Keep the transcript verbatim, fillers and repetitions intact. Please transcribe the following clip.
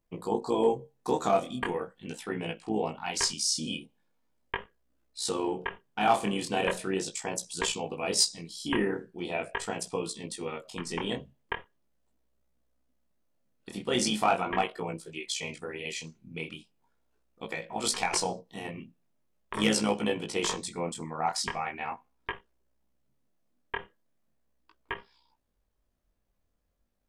and Golko, Golkov Igor in the three-minute pool on I C C. So I often use knight f three as a transpositional device, and here we have transposed into a King's Indian. If he plays e five, I might go in for the exchange variation, maybe. Okay, I'll just castle, and he has an open invitation to go into a Maroczy bind now.